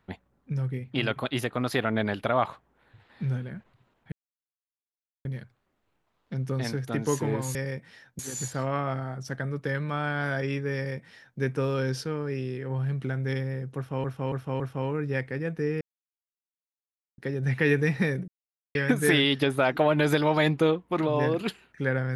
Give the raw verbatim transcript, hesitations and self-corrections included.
Ok, y, lo, ok. co- y se conocieron en el trabajo. Dale, genial. Entonces, tipo como Entonces, que ya te s- estaba sacando tema ahí de, de todo eso y vos en plan de, por favor, favor, favor, favor, ya cállate, cállate, cállate. Obviamente, sí, yo estaba como, no es el momento, por favor. ya, claramente.